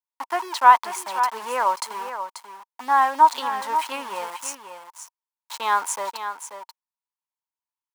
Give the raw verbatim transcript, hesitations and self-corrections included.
I couldn't rightly say to a year or two. No, not even to a few years, she answered.